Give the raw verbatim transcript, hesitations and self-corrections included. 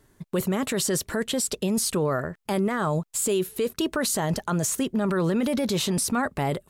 with mattresses purchased in-store. And now, save fifty percent on the Sleep Number Limited Edition Smart Bed